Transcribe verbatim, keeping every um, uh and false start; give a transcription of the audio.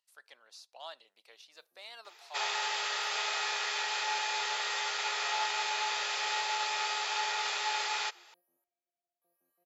freaking responded because she's a fan of the pod.